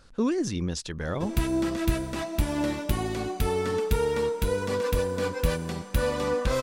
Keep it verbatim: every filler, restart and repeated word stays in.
Who is he, Mister Barrow?